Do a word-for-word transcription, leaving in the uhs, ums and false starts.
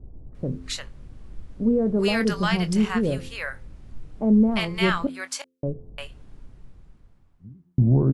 We are delighted, we are delighted to have, to have you, here. you here. And now, and now your today. Word.